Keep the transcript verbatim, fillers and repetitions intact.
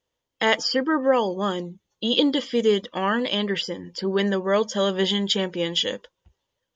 At Super Brawl one, Eaton defeated Arn Anderson to win the World Television Championship.